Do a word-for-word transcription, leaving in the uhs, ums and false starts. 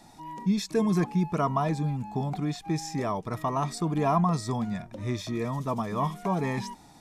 E estamos aqui para mais um encontro especial para falar sobre a Amazônia, região da maior floresta